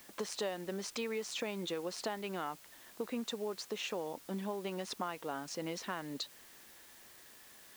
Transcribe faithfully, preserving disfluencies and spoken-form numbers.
At the stern, the mysterious stranger was standing up, looking towards the shore and holding a spyglass in his hand.